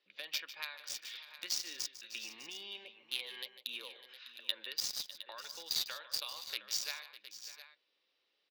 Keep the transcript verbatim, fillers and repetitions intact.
Adventure Packs. This is the Neen in Eel, and this article starts off exactly.